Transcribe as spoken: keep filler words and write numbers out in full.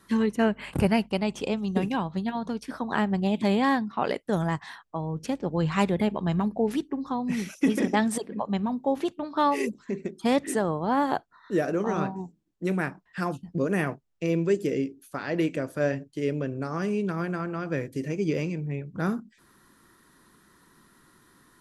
Trời trời, cái này cái này chị em mình nói nhỏ với nhau thôi chứ không ai mà nghe thấy à, họ lại tưởng là ồ chết rồi, hai đứa này bọn mày mong Covid đúng không? Bây giờ đang dịch bọn mày mong Covid đúng không? Chết giờ á. Dạ đúng rồi. Ồ, Nhưng mà không, bữa nào em với chị phải đi cà phê, chị em mình nói nói nói nói về thì thấy cái dự án em hay không đó.